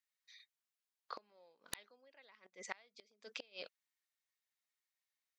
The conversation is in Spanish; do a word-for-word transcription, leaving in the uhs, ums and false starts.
como algo muy relajante, ¿sabes? Yo siento que